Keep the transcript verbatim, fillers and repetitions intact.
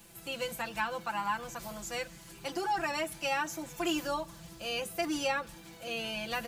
Steven Salgado para darnos a conocer el duro revés que ha sufrido eh, este día eh, la